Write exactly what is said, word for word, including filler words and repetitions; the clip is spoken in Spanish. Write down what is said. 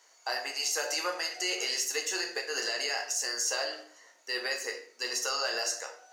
Administrativamente, el estrecho depende del área censal de Bethel, del estado de Alaska.